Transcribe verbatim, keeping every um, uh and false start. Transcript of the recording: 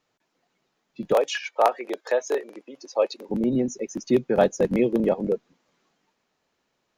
Die deutschsprachige Presse im Gebiet des heutigen Rumäniens existiert bereits seit mehreren Jahrhunderten.